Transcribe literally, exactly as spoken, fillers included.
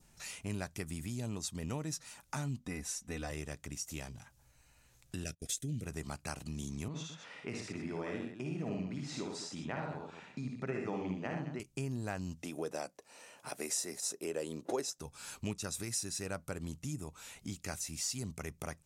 en la que vivían los menores antes de la era cristiana. La costumbre de matar niños, escribió él, era un vicio obstinado y predominante en la antigüedad. A veces era impuesto, muchas veces era permitido y casi siempre practicado.